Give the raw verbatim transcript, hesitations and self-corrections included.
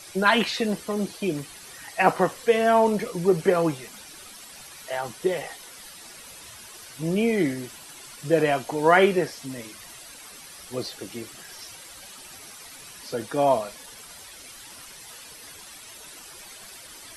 nation from him, our profound rebellion, our death, knew that our greatest need was forgiveness. So God